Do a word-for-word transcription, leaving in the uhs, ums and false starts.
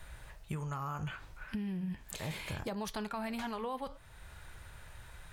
junaan. Mm. Että... Ja musta on kauhean ihana luovuttaa